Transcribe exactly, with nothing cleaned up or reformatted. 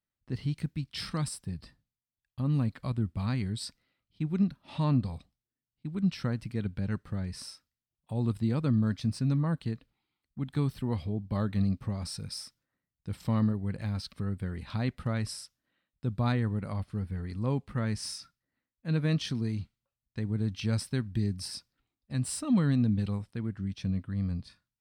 that he could be trusted. Unlike other buyers, he wouldn't handle. He wouldn't try to get a better price. All of the other merchants in the market would go through a whole bargaining process. The farmer would ask for a very high price, the buyer would offer a very low price, and eventually they would adjust their bids, and somewhere in the middle they would reach an agreement.